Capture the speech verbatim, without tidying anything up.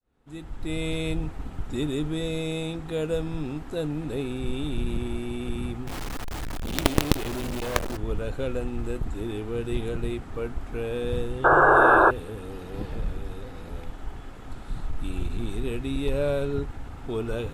திட்டேன் திருவேங்கடம் தன்னை உலகளந்த திருவடிகளை பற்ற ஈரடியால் உலக